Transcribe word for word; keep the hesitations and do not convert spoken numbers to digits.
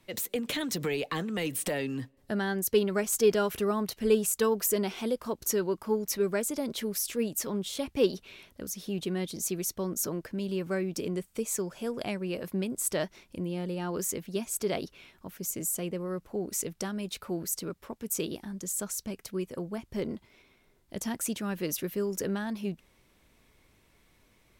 in Canterbury and Maidstone. A man's been arrested after armed police dogs and a helicopter were called to a residential street on Sheppey. There was a huge emergency response on Camellia Road in the Thistle Hill area of Minster in the early hours of yesterday. Officers say there were reports of damage caused to a property and a suspect with a weapon. A taxi driver's revealed a man who